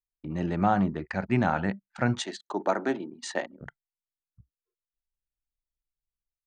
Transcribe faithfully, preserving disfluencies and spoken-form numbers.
nelle mani del cardinale Francesco Barberini senior.